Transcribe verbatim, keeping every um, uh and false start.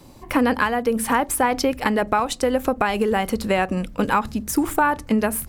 kann dann allerdings halbseitig an der Baustelle vorbeigeleitet werden und auch die Zufahrt in das